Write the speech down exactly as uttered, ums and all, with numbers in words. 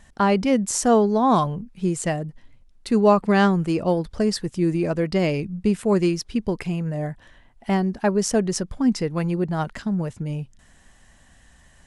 "I did so long," he said, "to walk round the old place with you the other day, before these people came there, and I was so disappointed when you would not come with me."